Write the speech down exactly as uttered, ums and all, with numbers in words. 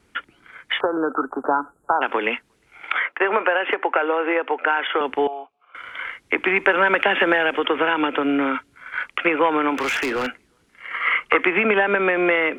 Στο ελληνοτουρκικά. Πάρα πολύ. Και έχουμε περάσει από καλώδια, από Κάσο, από... επειδή περνάμε κάθε μέρα από το δράμα των πνιγόμενων προσφύγων. Επειδή μιλάμε με, με,